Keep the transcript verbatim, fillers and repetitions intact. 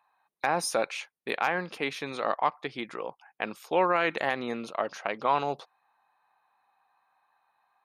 As such, the iron cations are octahedral, and fluoride anions are trigonal.